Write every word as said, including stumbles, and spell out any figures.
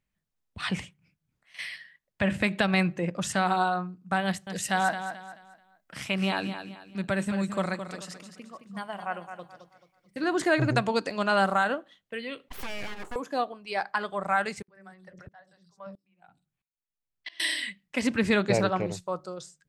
Vale, perfectamente. O sea, van a estar, o sea, genial. Me parece muy correcto. O sea, es que no tengo nada raro en fotos. En la búsqueda creo que tampoco tengo nada raro, pero yo eh, a lo mejor he buscado algún día algo raro y se puede malinterpretar. Entonces, como mira, casi prefiero que claro, salgan claro. mis fotos